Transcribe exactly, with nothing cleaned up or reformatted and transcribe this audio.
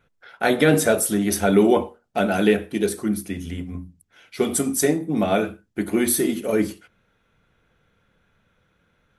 Ein ganz herzliches Hallo an alle, die das Kunstlied lieben. Schon zum zehnten Mal begrüße ich euch